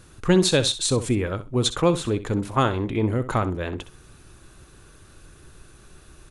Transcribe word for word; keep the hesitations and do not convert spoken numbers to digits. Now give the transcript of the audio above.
Princess Sophia was closely confined in her convent.